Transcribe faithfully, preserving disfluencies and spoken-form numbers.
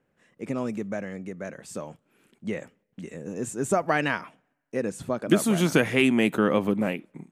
it can only get better and get better. So, yeah, yeah, it's it's up right now. It is fucking. This up was right just now. a haymaker of a night.